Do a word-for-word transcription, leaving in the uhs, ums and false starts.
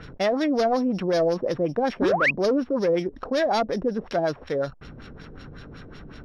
Every well he drills is a gusher that blows the rig clear up into the stratosphere.